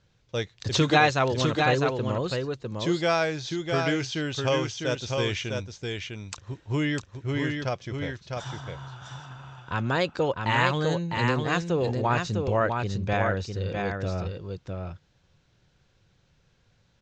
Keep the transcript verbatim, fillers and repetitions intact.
Like the two guys I would want to play with the most. Play with the most. Two guys, two guys, producers, producers hosts at the station. At the station. Who, who are your who are your, your top two? Who picks? are your top two picks? I might go I Allen, might go and Allen, then after and then watching after Bart watching get embarrassed, Bart get embarrassed with, uh, with uh,